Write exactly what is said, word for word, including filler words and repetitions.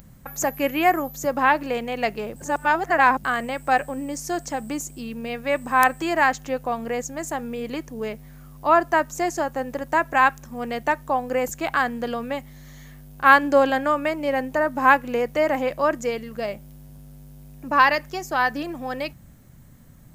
आप सक्रिय रूप से भाग लेने लगे। सपा में बढ़ाव आने पर उन्नीस सौ छब्बीस ई में वे भारतीय राष्ट्रीय कांग्रेस में सम्मिलित हुए और तब से स्वतंत्रता प्राप्त होने तक कांग्रेस के आंदोलनों में आंदोलनों में निरंतर भाग लेते रहे और जेल गए। भारत के स्वाधीन होने